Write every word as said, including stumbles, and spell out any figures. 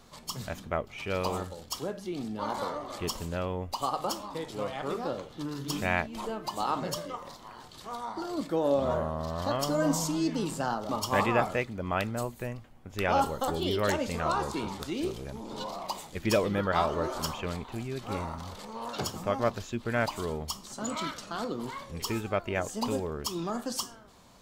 Ask about show. Get to know. Chat. Lugor. Can I do that thing? The mind meld thing? Let's see how that works. Well, we've already seen how it works. If you don't remember how it works, I'm showing it to you again. Let's talk about the supernatural. Enthuse about the outdoors.